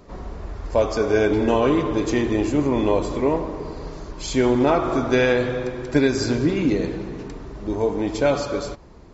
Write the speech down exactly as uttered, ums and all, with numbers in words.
față de noi, de cei din jurul nostru, și un act de trezvie duhovnicească.